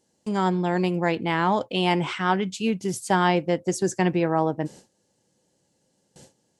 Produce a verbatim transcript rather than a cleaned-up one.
on learning right now, and how did you decide that this was going to be a relevant